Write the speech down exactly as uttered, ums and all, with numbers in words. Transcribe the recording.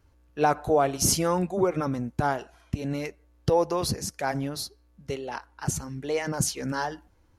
La coalición gubernamental tiene todos escaños de la Asamblea Nacional